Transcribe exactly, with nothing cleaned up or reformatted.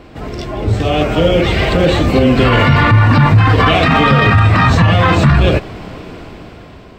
Side judge, Chris is going down. The back judge, Silas Fifth.